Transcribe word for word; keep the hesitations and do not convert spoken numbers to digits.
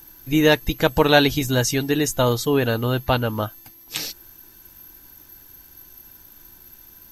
Didáctica por la legislación del Estado Soberano de Panamá.